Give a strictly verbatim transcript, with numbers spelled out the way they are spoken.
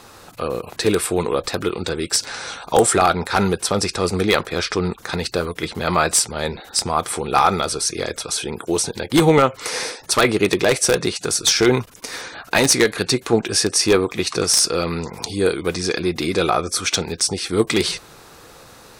äh, Telefon oder Tablet unterwegs aufladen kann. Mit zwanzigtausend Milliampere-Stunden kann ich da wirklich mehrmals mein Smartphone laden, also ist eher etwas für den großen Energiehunger. Zwei Geräte gleichzeitig, das ist schön. Einziger Kritikpunkt ist jetzt hier wirklich, dass ähm, hier über diese L E D der Ladezustand jetzt nicht wirklich